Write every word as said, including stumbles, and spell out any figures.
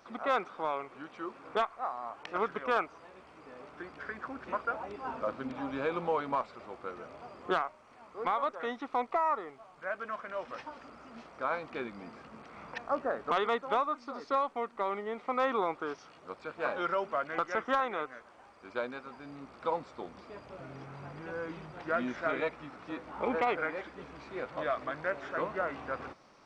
Bekend gewoon. YouTube? Ja, ja dat wordt bekend. Vind je het goed? Mag dat? Daar vinden jullie hele mooie maskers op hebben. Ja, maar wat vind je van Karin? We hebben nog geen over. Karin ken ik niet. Oké. Okay, maar je weet wel dat ze de zelfmoordkoningin van Nederland is. Dat zeg jij. Van Europa. Nee, dat zeg jij net. Je zei net dat het in de krant stond. Nee, jij die is gerectificeerd. Oh, kijk. Gerectificeerd. Ja, maar net zei jij dat het...